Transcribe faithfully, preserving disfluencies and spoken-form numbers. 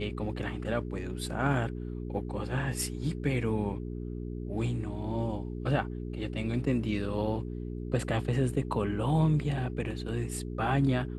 eh, como que la gente la puede usar o cosas así, pero, uy, no, o sea, que yo tengo entendido, pues K F C es de Colombia, pero eso de España,